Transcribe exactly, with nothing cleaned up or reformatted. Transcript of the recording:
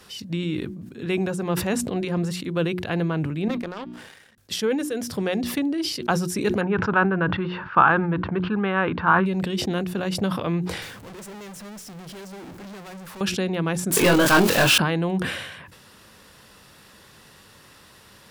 Die legen das immer fest und die haben sich überlegt, eine Mandoline, genau. Schönes Instrument, finde ich. Assoziiert man hierzulande natürlich vor allem mit Mittelmeer, Italien, Griechenland vielleicht noch. Und ist in den Songs, die wir hier so üblicherweise vorstellen, ja meistens eher eine Randerscheinung.